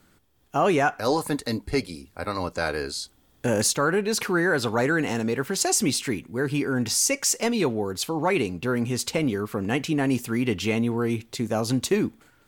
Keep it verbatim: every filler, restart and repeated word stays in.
Oh, yeah. Elephant and Piggy. I don't know what that is. Uh, started his career as a writer and animator for Sesame Street, where he earned six Emmy Awards for writing during his tenure from nineteen ninety-three to January two thousand two.